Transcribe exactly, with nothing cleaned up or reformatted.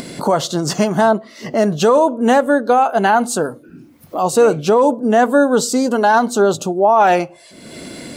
questions, amen? And Job never got an answer. I'll say that Job never received an answer as to why